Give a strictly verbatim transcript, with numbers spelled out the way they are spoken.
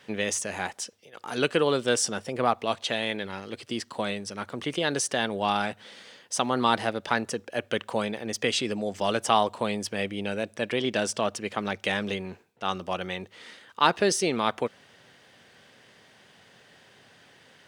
investor hat, you know, I look at all of this and I think about blockchain and I look at these coins and I completely understand why someone might have a punt at, at Bitcoin, and especially the more volatile coins, maybe, you know, that, that really does start to become like gambling down the bottom end. I personally, in my port